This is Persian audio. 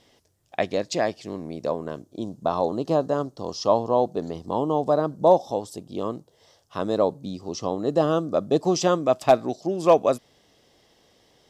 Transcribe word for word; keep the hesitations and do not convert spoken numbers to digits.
اگرچه اکنون میدانم این بهانه کردم تا شاه را به مهمان آورم، با خواستگیان همه را بیهوشانه دهم و بکشم و فرخ روز را باز